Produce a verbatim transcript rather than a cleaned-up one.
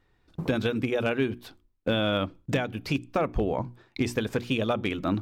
Den renderar ut uh, det du tittar på istället för hela bilden.